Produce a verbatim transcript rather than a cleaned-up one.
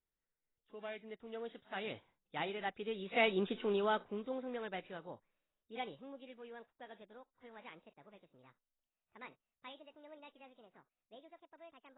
조 바이든 대통령은 십사일 야이르 라피드 이스라엘 임시총리와 공동성명을 발표하고 이란이 핵무기를 보유한 국가가 되도록 허용하지 않겠다고 밝혔습니다. 다만 바이든 대통령은 이날 기자회견에서 외교적 해법을 다시 한번